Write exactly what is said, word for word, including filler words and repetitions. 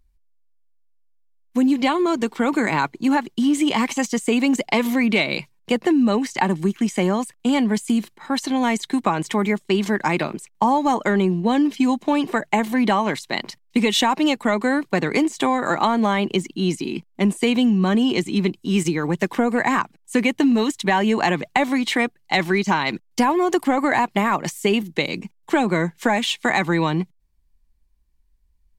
When you download the Kroger app, you have easy access to savings every day. Get the most out of weekly sales and receive personalized coupons toward your favorite items, all while earning one fuel point for every dollar spent. Because shopping at Kroger, whether in-store or online, is easy, and saving money is even easier with the Kroger app. So get the most value out of every trip, every time. Download the Kroger app now to save big. Kroger, fresh for everyone.